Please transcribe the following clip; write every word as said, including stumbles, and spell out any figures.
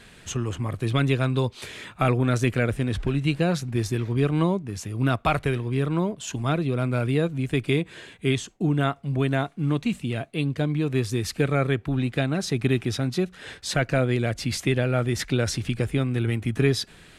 Los martes van llegando algunas declaraciones políticas desde el gobierno, desde una parte del gobierno. Sumar, Yolanda Díaz, dice que es una buena noticia. En cambio, desde Esquerra Republicana se cree que Sánchez saca de la chistera la desclasificación del veintitrés